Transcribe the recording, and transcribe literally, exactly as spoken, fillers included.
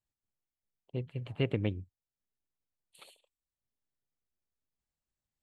thế thế, thế thì mình